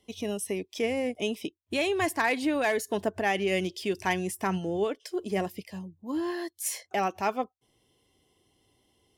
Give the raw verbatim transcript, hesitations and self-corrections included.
que não sei o que, enfim. E aí, mais tarde, o Aerys conta pra Arianne que o Tywin está morto, e ela fica, what? Ela tava